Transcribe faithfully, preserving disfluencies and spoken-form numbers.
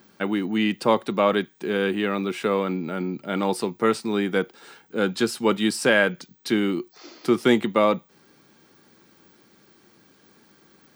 We we talked about it uh, here on the show, and, and, and also personally, that uh, just what you said, to to think about